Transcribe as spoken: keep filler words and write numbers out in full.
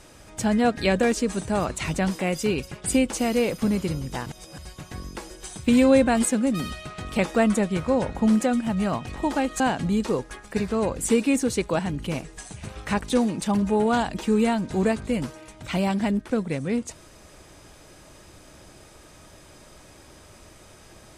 저녁 여덟 시부터 자정까지 세 차례 보내드립니다. 브이오에이 방송은 객관적이고 공정하며 포괄과 미국 그리고 세계 소식과 함께 각종 정보와 교양, 오락 등 다양한 프로그램을